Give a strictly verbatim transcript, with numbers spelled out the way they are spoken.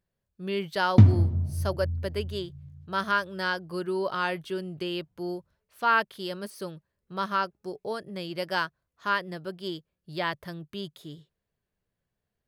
ꯃꯤꯔꯖꯥꯎꯕꯨ ꯁꯧꯒꯠꯄꯗꯒꯤ ꯃꯍꯥꯛꯅ ꯒꯨꯔꯨ ꯑꯔꯖꯨꯟ ꯗꯦꯕꯕꯨ ꯐꯥꯈꯤ ꯑꯃꯁꯨꯡ ꯃꯍꯥꯛꯄꯨ ꯑꯣꯠ ꯅꯩꯔꯒ ꯍꯥꯠꯅꯕꯒꯤ ꯌꯥꯊꯪ ꯄꯤꯈꯤ꯫